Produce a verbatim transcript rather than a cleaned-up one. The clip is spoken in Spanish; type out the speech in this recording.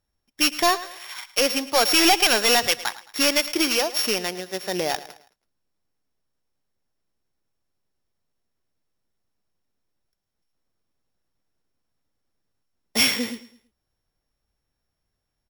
Es imposible que no se la sepan. ¿Quién escribió Cien años de soledad?